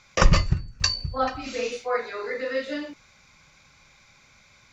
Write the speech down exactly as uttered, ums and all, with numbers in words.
Fluffy baseboard yogurt division.